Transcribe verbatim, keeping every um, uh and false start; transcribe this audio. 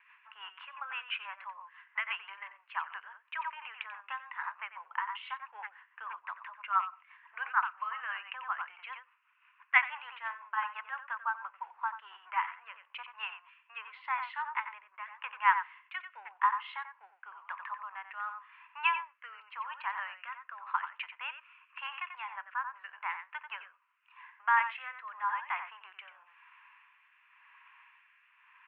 Kỳ Kimmel-Triato đã bị liều lĩnh chảo lửa trong phiên điều trần căng thẳng về vụ ám sát cuộc cựu tổng thống Trump, đối mặt với lời kêu gọi từ chức. Tại phiên điều trần, bà giám đốc cơ quan mật vụ Hoa Kỳ đã nhận trách nhiệm những sai sót an ninh đáng kinh ngạc trước vụ ám sát của cựu tổng thống Donald Trump, nhưng từ chối trả lời các câu hỏi trực tiếp, khiến các nhà lập pháp lưỡng đảng tức giận. Bà Triato nói tại phiên điều trần,